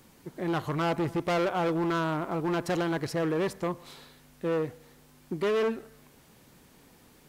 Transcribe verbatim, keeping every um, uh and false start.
en la jornada principal alguna, alguna charla en la que se hable de esto. Eh, Gödel